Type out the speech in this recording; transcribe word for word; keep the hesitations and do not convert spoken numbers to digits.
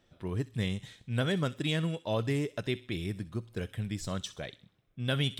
ਪੁਰੋਹਿਤ ਨੇ ਨਵੇਂ ਮੰਤਰੀਆਂ ਨੂੰ ਅਹੁਦੇ ਅਤੇ ਭੇਦ ਗੁਪਤ ਰੱਖਣ ਦੀ ਸਹੁੰ ਚੁਕਾਈ। ਨਵੀਂ